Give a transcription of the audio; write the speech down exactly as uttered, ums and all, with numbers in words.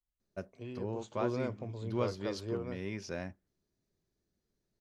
Já E é tô gostoso, quase né? Pãozinho duas vezes por caseiro, né? mês, é.